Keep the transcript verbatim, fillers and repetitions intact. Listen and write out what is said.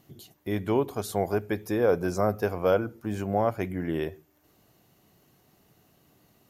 et d'autres sont répétés à des intervalles plus ou moins réguliers.